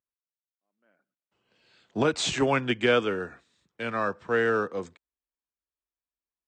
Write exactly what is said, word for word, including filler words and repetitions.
Amen. Let's join together in our prayer of